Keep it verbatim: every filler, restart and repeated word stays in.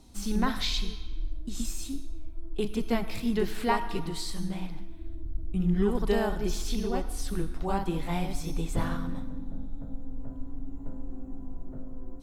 Si marcher ici était un cri de flaque et de semelle, une lourdeur des silhouettes sous le poids des rêves et des armes.